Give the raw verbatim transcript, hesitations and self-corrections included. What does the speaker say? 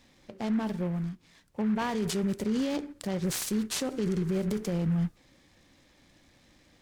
È marrone, con varie geometrie tra il rossiccio ed il verde tenue.